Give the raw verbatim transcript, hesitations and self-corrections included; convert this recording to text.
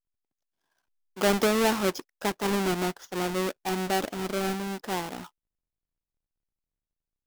Gondolja, hogy Katalin a megfelelő ember erre a munkára?